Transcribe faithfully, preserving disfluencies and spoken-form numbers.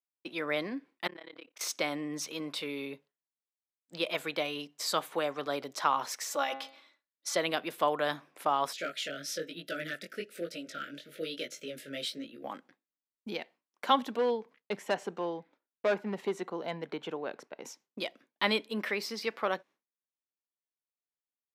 that you're in, and then it extends into your everyday software-related tasks, like setting up your folder file structure so that you don't have to click fourteen times before you get to the information that you want. Yeah. Comfortable, accessible, both in the physical and the digital workspace. Yeah. And it increases your product